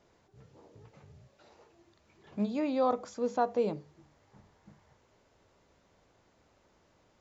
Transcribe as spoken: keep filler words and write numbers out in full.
нью йорк с высоты